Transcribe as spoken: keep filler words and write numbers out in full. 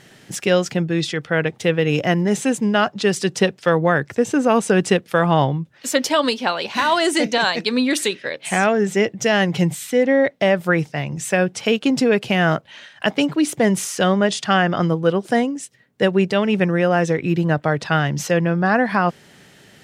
Skills can boost your productivity. And this is not just a tip for work. This is also a tip for home. So tell me, Kelly, how is it done? Give me your secrets. How is it done? Consider everything. So take into account, I think we spend so much time on the little things that we don't even realize are eating up our time. So no matter how